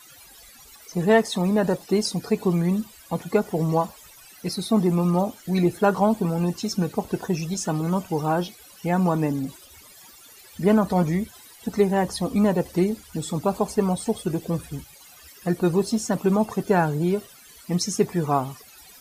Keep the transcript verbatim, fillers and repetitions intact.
Ces réactions inadaptées sont très communes, en tout cas pour moi, et ce sont des moments où il est flagrant que mon autisme porte préjudice à mon entourage et à moi-même. Bien entendu, toutes les réactions inadaptées ne sont pas forcément source de conflit. Elles peuvent aussi simplement prêter à rire, même si c'est plus rare.